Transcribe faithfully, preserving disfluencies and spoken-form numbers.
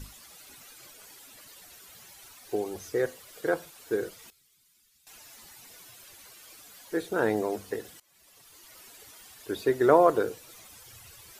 Hon ser trött ut. Lyssna en gång till. Du ser glad ut.